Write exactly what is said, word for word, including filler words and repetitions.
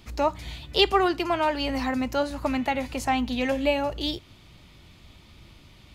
Y por último, no olviden dejarme todos sus comentarios, que saben que yo los leo y